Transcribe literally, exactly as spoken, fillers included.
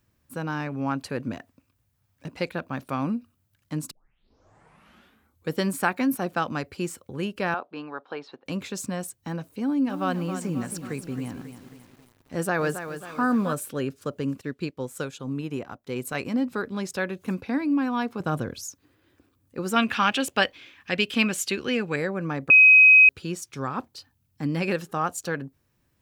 than I want to admit. I picked up my phone and st- within seconds, I felt my peace leak out, being replaced with anxiousness and a feeling of uneasiness creeping in. As I was harmlessly flipping through people's social media updates, I inadvertently started comparing my life with others. It was unconscious, but I became astutely aware when my peace dropped and negative thoughts started